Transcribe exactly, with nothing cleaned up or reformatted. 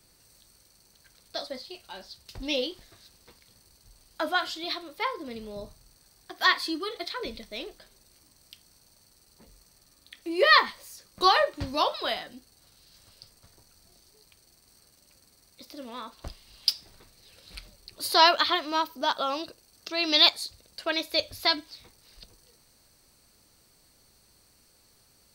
That's basically as me. I've actually haven't failed them anymore. I've actually won a challenge, I think. Yes! Go Bronwyn! Instead of my mouth. So, I hadn't been off for that long. Three minutes, twenty-six, seven.